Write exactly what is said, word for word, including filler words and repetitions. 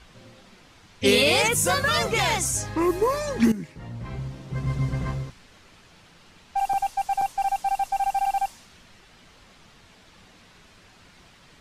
It's Among Us! Among Us!